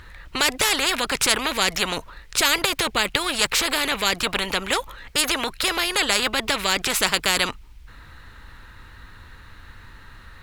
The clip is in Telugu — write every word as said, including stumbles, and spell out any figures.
మద్దాలే ఒక చర్మ వాద్యము. చాండేతో పాటు యక్షగాన వాద్య బృందంలో ఇది ముఖ్యమైన లయబద్ధ వాద్య సహకారం.